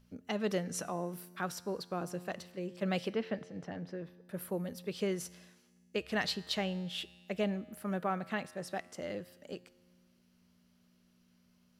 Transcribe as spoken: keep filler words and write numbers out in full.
evidence of how sports bars effectively can make a difference in terms of performance, because it can actually change, again, from a biomechanics perspective, it